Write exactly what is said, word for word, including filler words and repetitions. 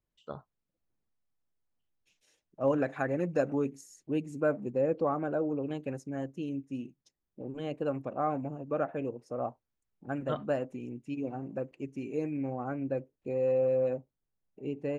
قشطة. اقول لك حاجه، نبدا بويجز. ويجز بقى في بداياته عمل اول اغنيه كان اسمها تي ان تي، اغنيه كده مفرقعه ومهيبره حلوه بصراحه. عندك اه. بقى تي ان تي، وعندك اي تي ام، وعندك آه ايه